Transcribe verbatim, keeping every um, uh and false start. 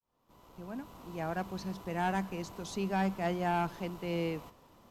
Y bueno, y ahora pues a esperar a que esto siga y que haya gente